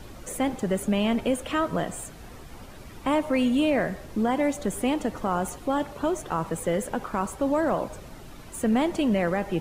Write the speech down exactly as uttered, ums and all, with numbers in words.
sent to this man is countless. Every year, letters to Santa Claus flood post offices across the world, cementing their reputation